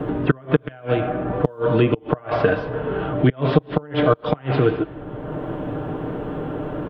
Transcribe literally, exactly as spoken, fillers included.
throughout the Valley for legal process. We also furnish our clients with